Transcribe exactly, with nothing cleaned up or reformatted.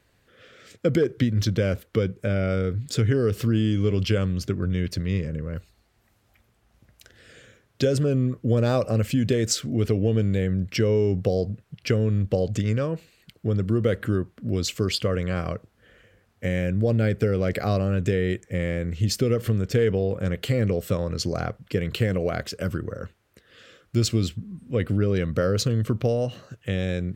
a bit beaten to death. But uh, so here are three little gems that were new to me anyway. Desmond went out on a few dates with a woman named Jo Bald- Joan Baldino when the Brubeck group was first starting out. And one night they're like out on a date and he stood up from the table and a candle fell in his lap, getting candle wax everywhere. This was like really embarrassing for Paul. And